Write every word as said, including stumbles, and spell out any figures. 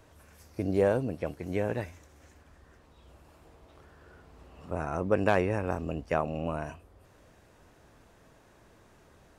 kinh giới, mình trồng kinh giới đây. Và ở bên đây là mình trồng